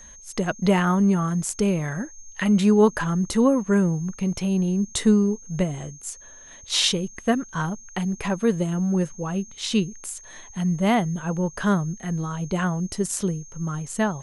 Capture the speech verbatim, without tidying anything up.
Step down yon stair, and you will come to a room containing two beds. Shake them up and cover them with white sheets, and then I will come and lie down to sleep myself.